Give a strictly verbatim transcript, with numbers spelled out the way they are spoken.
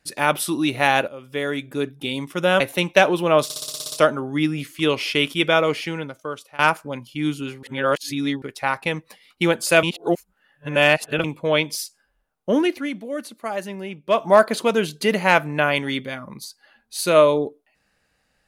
absolutely had a very good game for them. I think that was when I was starting to really feel shaky about Oshun in the first half when Hughes was near Sealy to attack him. He went seven and then points, only three boards surprisingly, but Marcus Weathers did have nine rebounds. So